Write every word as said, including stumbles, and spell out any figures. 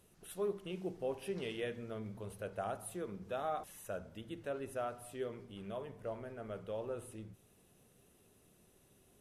Svoju knjigu počinje jednom konstatacijom da sa digitalizacijom i novim promenama dolazi